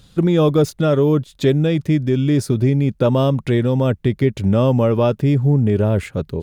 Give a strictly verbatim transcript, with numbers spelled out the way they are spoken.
સત્તરમી ઓગસ્ટના રોજ ચેન્નઈથી દિલ્હી સુધીની તમામ ટ્રેનોમાં ટિકિટ ન મળવાથી હું નિરાશ હતો.